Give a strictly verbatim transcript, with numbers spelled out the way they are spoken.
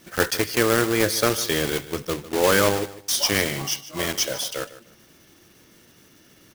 particularly associated with the Royal Exchange, Manchester.